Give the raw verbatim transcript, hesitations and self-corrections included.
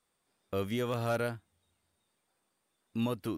ಅವ್ಯವಹಾರ ಮತ್ತು